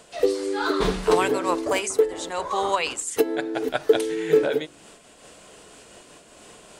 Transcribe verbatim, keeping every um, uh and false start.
I want to go to a place where there's no boys. I mean